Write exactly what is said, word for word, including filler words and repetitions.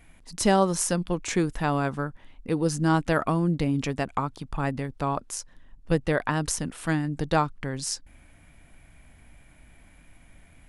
To tell the simple truth, however, it was not their own danger that occupied their thoughts, but their absent friend, the doctor's.